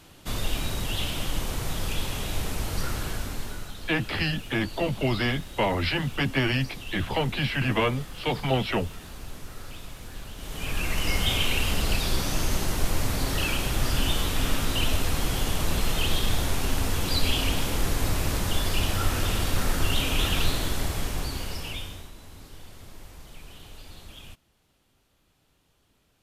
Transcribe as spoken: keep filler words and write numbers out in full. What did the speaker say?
Écrit et composé par Jim Peterick et Frankie Sullivan, sauf mention.